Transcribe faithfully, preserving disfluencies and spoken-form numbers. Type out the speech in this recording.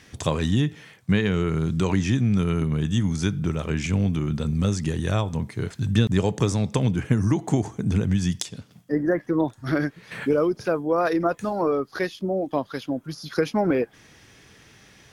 travailler, mais euh, d'origine, euh, vous m'avez dit, vous êtes de la région de, d'Annemasse, Gaillard, donc euh, vous êtes bien des représentants de, locaux de la musique. Exactement, de la Haute-Savoie, et maintenant, euh, fraîchement, enfin fraîchement, plus si fraîchement, mais